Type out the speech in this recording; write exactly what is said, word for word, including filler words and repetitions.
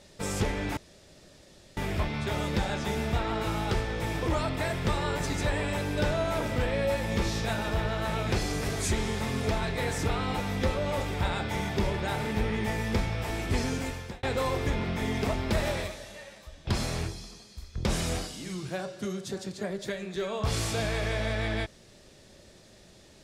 You have to change yourself.